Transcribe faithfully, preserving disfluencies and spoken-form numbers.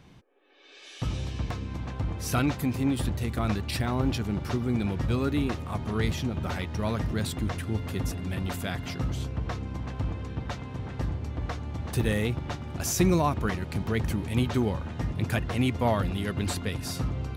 Sun continues to take on the challenge of improving the mobility and operation of the hydraulic rescue toolkits it manufactures. Today, a single operator can break through any door and cut any bar in the urban space,